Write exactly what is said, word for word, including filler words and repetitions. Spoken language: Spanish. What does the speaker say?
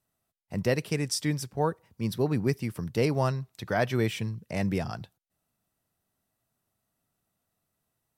And dedicated student support means we'll be with you from day one to graduation and beyond.